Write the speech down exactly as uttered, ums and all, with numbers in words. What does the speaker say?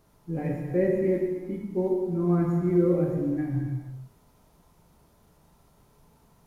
La especie tipo no ha sido asignada.